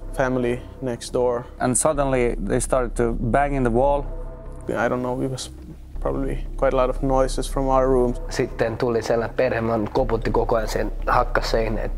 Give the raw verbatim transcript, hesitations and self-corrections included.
family next door. And suddenly they started to bang in the wall. I don't know, it was probably quite a lot of noises from our rooms. Sitten tuli sellainen perhe, man koputti koko ajan sen hakkas seineen.